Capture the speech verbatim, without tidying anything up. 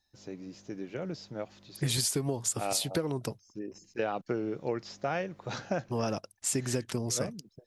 Ça existait déjà, le Smurf, tu sais. Et justement, ça fait ah, super longtemps. C'est un peu old style, quoi. Voilà, c'est exactement ouais, ça.